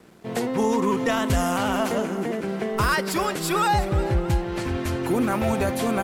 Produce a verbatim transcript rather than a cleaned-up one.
Burudana achunchwe kuna muda tuna